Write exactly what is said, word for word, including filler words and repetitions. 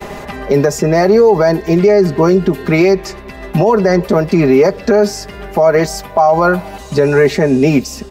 In the scenario when India is going to create more than twenty reactors for its power generation needs.